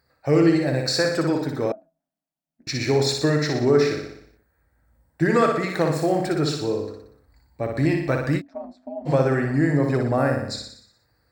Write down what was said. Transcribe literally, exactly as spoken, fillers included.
holy and acceptable to God, which is your spiritual worship. Do not be conformed to this world, but be, but be transformed by the renewing of your minds,